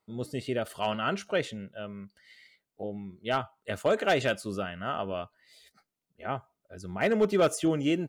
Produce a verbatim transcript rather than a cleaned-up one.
muss nicht jeder Frauen ansprechen, ähm, um ja erfolgreicher zu sein, ne? Aber ja, also meine Motivation, jeden